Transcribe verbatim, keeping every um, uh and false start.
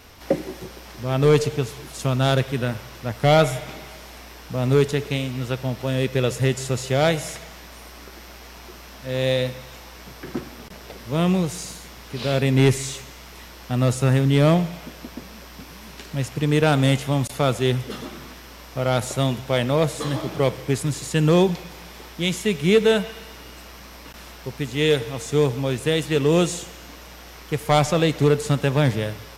Boa noite aqui aos funcionários aqui da, da casa. Boa noite a quem nos acompanha aí pelas redes sociais. É, vamos dar início à nossa reunião, mas primeiramente vamos fazer a oração do Pai Nosso, né, que o próprio Cristo nos ensinou, e em seguida vou pedir ao senhor Moisés Veloso que faça a leitura do Santo Evangelho.